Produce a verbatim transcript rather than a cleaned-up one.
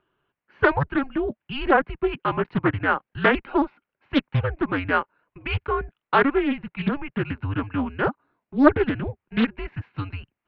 సముద్రంలో ఈ రాతిపై అమర్చబడిన లైట్ హౌస్ శక్తివంతమైన బీకాన్ అరవై ఐదు కిలోమీటర్ల దూరంలో ఉన్న ఓడలను నిర్దేశిస్తుంది.